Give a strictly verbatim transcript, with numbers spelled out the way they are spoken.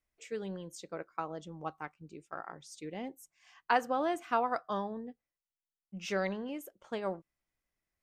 truly means to go to college and what that can do for our students, as well as how our own journeys play a